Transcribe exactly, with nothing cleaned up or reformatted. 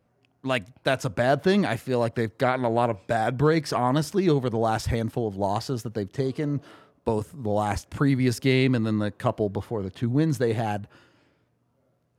like that's a bad thing. I feel like they've gotten a lot of bad breaks, honestly, over the last handful of losses that they've taken, both the last previous game and then the couple before the two wins they had.